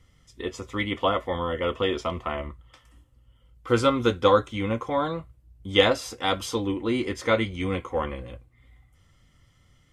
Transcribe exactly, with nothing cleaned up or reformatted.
It's a three D platformer. I gotta play it sometime. Prism the Dark Unicorn. Yes, absolutely. It's got a unicorn in it.